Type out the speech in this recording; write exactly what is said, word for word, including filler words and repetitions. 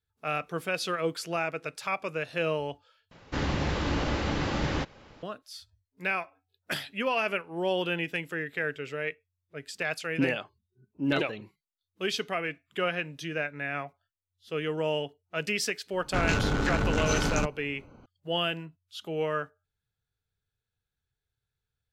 uh, Professor Oak's lab at the top of the hill once. Now, you all haven't rolled anything for your characters, right? Like stats or anything? No, nothing. No. Well, you should probably go ahead and do that now. So you'll roll a d six four times, drop the lowest, that'll be one, score.